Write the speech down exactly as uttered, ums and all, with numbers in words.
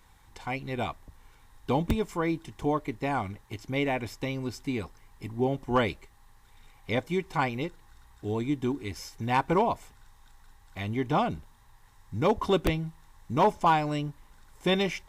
Tighten it up. Don't be afraid to torque it down. It's made out of stainless steel. It won't break. After you tighten it, all you do is snap it off. And you're done. No clipping, no filing, finished